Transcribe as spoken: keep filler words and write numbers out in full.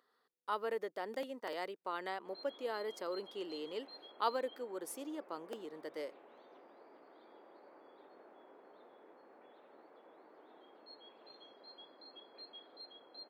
அவரது தந்தையின் தயாரிப்பான முப்பத்தி ஆறு சௌரிங்கி லேனில் அவருக்கு ஒரு சிறிய பங்கு இருந்தது.